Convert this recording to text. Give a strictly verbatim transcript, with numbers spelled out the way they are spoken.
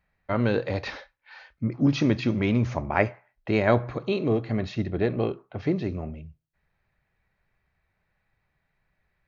gør med, at ultimativ mening for mig, det er jo på en måde, kan man sige det på den måde, der findes ikke nogen mening.